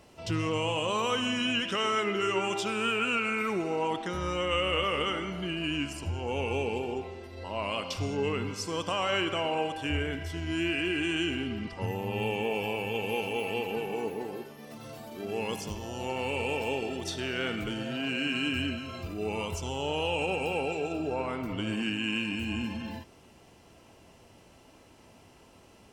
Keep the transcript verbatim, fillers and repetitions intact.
这一根柳枝我跟你走，把春色带到天尽头。我走千里，我走万里。